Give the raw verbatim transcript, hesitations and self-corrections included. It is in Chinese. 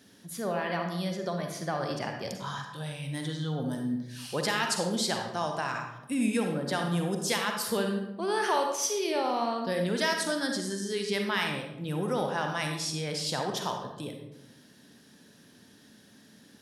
吃我来辽宁夜市都没吃到的一家店啊，对，那就是我们我家从小到大御用的叫牛家村。我真的好气哦。对，牛家村呢，其实是一些卖牛肉，还有卖一些小炒的店。